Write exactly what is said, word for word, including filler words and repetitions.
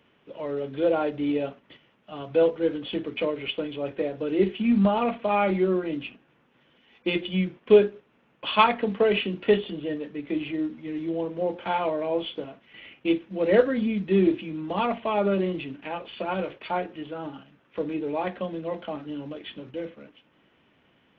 are a good idea, uh, belt-driven superchargers, things like that. But if you modify your engine, if you put high compression pistons in it because you you know you want more power and all this stuff, if whatever you do, if you modify that engine outside of type design from either Lycoming or Continental, makes no difference.